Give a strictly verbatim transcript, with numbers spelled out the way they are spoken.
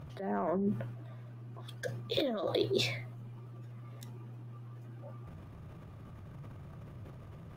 down to Italy.